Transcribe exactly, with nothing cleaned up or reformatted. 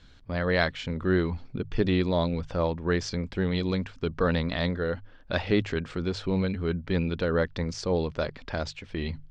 My reaction grew, the pity long withheld racing through me linked with a burning anger, a hatred for this woman who had been the directing soul of that catastrophe.